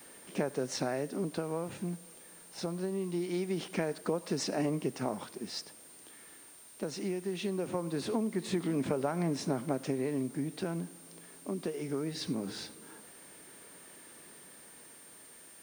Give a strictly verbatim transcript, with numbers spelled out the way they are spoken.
der Zeit unterworfen, sondern in die Ewigkeit Gottes eingetaucht ist. Das Irdische in der Form des ungezügelten Verlangens nach materiellen Gütern und der Egoismus.